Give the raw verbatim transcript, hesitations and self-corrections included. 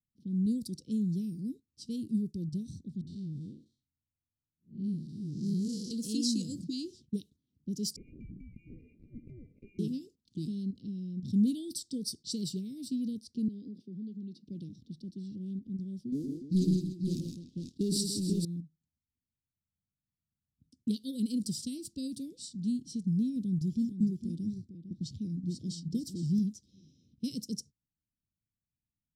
van nul tot één jaar, twee uur per dag. Of het, televisie ook mee? Ja, dat is dingen. Ja. En uh, gemiddeld tot zes jaar zie je dat kinderen ongeveer honderd minuten per dag. Dus dat is ruim anderhalf uur. Ja, ja, ja. ja. Dus, uh, ja, oh, en één op de vijf peuters, die zit meer dan drie uur per dag op een scherm. Dus als je dat weer ziet, hè, het, het